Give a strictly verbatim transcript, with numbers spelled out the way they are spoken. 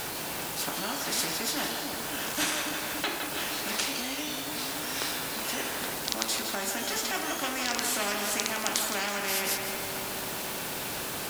Something else this is, isn't it? Watch your face. And just have a look on the other side and see how much flour there is.